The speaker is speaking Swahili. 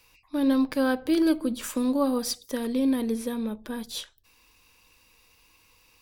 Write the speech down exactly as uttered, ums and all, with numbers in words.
Mwanamke wa pili kujifungua hospitalini alizaa mapacha.